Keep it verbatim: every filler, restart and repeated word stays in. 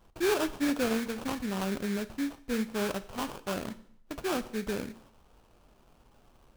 Fuel a few grains of cardamom in a teaspoonful of tart oil. Prepare a few grains.